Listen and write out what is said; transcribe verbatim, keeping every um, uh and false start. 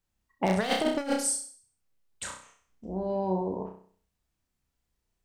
I've read the books. Tw- oh.